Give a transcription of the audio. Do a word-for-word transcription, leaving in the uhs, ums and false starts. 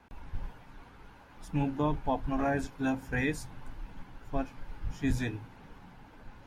Snoop Dogg popularized the phrase for shizzle.